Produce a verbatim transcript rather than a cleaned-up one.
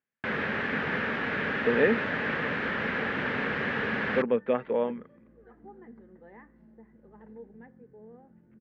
ايه التربة بتاعته اه